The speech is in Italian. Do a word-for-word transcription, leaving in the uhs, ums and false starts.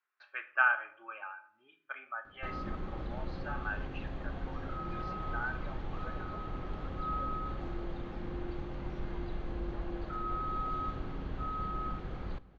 aspettare due anni prima di essere promossa a ricercatore universitario a Montréal.